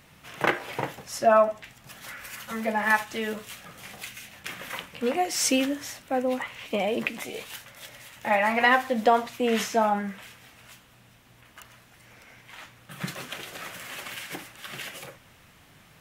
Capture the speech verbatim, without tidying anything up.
So I'm gonna have to, can you guys see this, by the way? Yeah, you can see it. Alright, I'm gonna have to dump these, um,